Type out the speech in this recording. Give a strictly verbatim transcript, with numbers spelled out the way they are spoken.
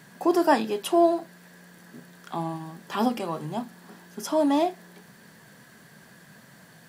코드가 이게 총 어, 다섯 개거든요. 그래서 처음에